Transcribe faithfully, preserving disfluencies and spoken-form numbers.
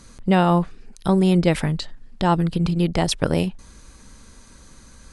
No, only indifferent, Dobbin continued desperately.